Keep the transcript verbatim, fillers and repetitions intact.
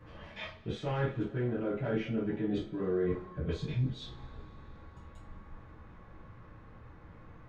The site has been the location of the Guinness Brewery ever since.